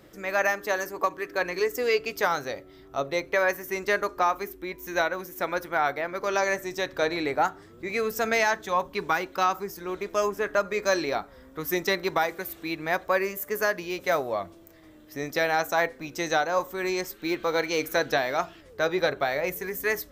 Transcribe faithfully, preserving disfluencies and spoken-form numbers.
Mega RAM challenge को complete करने के लिए सिर्फ एक ही चांस है। अब देखते हैं, वैसे शिनचैन तो काफ़ी स्पीड से जा रहा है, उसे समझ में आ गया। मेरे को लग रहा है शिनचैन कर ही लेगा, क्योंकि उस समय यार चॉप की बाइक काफ़ी स्लो थी, पर उसे टप भी कर लिया। तो शिनचैन की बाइक तो स्पीड में है, पर इसके साथ ये क्या हुआ, शिनचैन यार शायद पीछे जा रहा है और फिर ये स्पीड पकड़ के एक साथ जाएगा तभी कर पाएगा, इसलिए